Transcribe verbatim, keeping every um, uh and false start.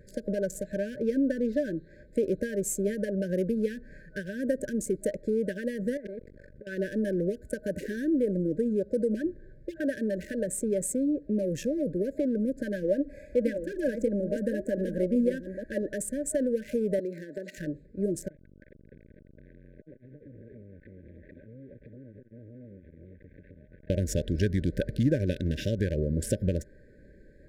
مستقبل الصحراء يندرجان في إطار السيادة المغربية أعادت أمس التأكيد على ذلك، وعلى أن الوقت قد حان للمضي قدما، وعلى أن الحل السياسي موجود وفي المتناول، إذ اعتبرت المبادرة المغربية الأساس الوحيد لهذا الحل. ينصر فرنسا تجدد التأكيد على أن حاضر ومستقبل